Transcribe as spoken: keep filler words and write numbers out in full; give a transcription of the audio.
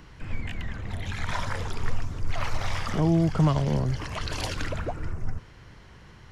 Oh, come on.